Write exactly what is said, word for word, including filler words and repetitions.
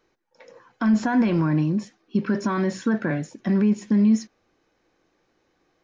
On Sunday mornings, he puts on his slippers and reads the newspaper.